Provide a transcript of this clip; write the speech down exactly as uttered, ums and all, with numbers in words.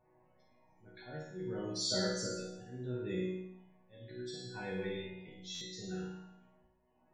McCarthy Road starts at the end of the Edgerton Highway in Chitina.